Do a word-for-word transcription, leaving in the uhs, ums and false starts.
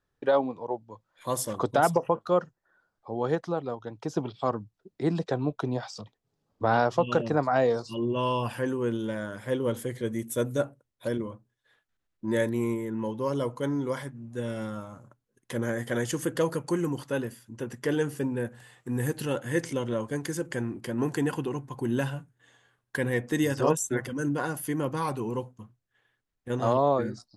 كتير قوي من اوروبا. حصل فكنت قاعد حصل بفكر، هو هتلر لو كان كسب الحرب ايه اللي كان ممكن يحصل؟ بفكر كده الله معايا يا اسطى. الله، حلو ال- حلوة الفكرة دي، تصدق حلوة. يعني الموضوع لو كان الواحد آه، كان هي- كان هيشوف الكوكب كله مختلف. انت بتتكلم في ان ان هتلر هتلر لو كان كسب كان كان ممكن ياخد اوروبا كلها. كان هيبتدي بالظبط. يتوسع كمان بقى فيما بعد اوروبا. يا نهار اه يا ابيض. اسطى،